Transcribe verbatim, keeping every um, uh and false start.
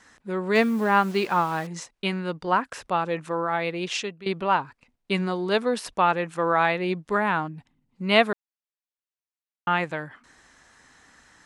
The rim round the eyes in the black-spotted variety should be black. In the liver-spotted variety, brown. Never either.